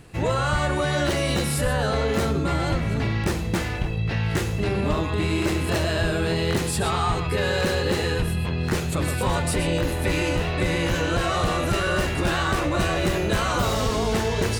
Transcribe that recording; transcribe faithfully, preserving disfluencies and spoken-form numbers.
What will you tell your mother? You won't be very talkative from fourteen feet below the ground. Well, you know it.